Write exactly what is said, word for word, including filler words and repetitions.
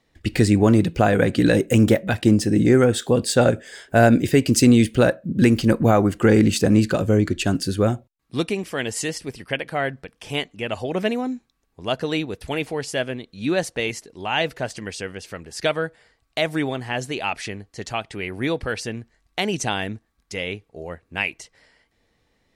because he wanted to play regularly and get back into the Euro squad. So um, if he continues play, linking up well with Grealish, then he's got a very good chance as well. Looking for an assist with your credit card but can't get a hold of anyone? Well, luckily, with twenty-four seven U S-based live customer service from Discover, everyone has the option to talk to a real person anytime, day or night.